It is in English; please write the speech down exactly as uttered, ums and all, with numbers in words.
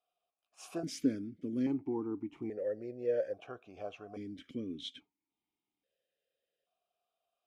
Since then, the land border between Armenia and Turkey has remained closed.